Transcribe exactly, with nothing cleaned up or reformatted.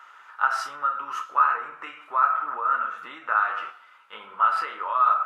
acima dos quarenta e quatro anos de idade. Em Maceió,